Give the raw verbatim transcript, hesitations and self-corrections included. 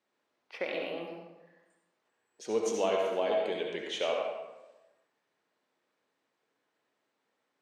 training. So what's life like in a big shop?